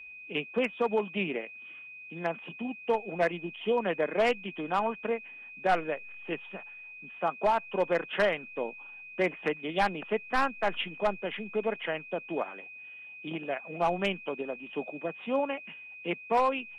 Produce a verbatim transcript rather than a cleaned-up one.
E questo vuol dire innanzitutto una riduzione del reddito inoltre dal sessantaquattro per cento degli anni settanta al cinquantacinque per cento attuale, il, un aumento della disoccupazione e poi